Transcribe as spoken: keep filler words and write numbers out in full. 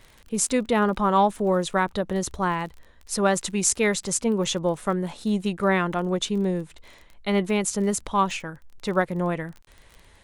He stooped down upon all fours, wrapped up in his plaid, so as to be scarce distinguishable from the heathy ground on which he moved, and advanced in this posture to reconnoitre.